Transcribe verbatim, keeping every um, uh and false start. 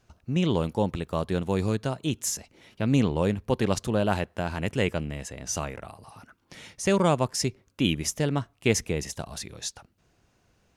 Milloin komplikaation voi hoitaa itse ja milloin potilas tulee lähettää hänet leikanneeseen sairaalaan. Seuraavaksi tiivistelmä keskeisistä asioista.